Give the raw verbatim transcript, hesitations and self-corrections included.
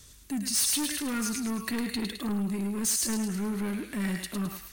The district was located on the western rural edge of